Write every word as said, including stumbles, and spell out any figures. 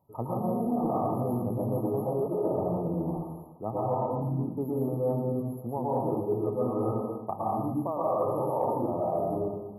他说：“然后这个情况后，这个把一半儿